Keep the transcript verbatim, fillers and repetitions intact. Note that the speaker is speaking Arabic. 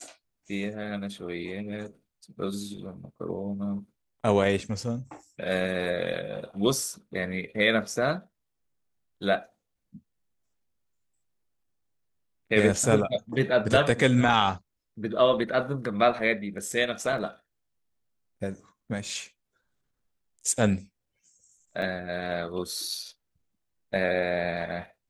فيها نشويات، رز ومكرونة. او عيش مثلا. آه بص يعني هي نفسها. لا. هي هي نفسها بتقدم لا. بتقدم بتتاكل مع. بت- اه بتقدم جنبها الحاجات دي، بس هي نفسها لا. حلو ماشي. اسألني. آه بص. آه